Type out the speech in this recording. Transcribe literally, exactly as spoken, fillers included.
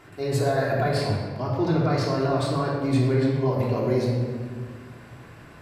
is a bass line. I pulled in a bass line last night using Reason. A lot of you got Reason.